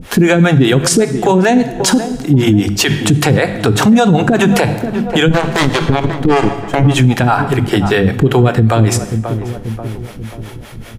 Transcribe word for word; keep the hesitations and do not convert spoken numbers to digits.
들어가면 이제 역세권의 첫 이 집주택 또 청년 원가주택 이런 형태 이제 공급도 준비 중이다 이렇게 이제 보도가 된 바가 있습니다.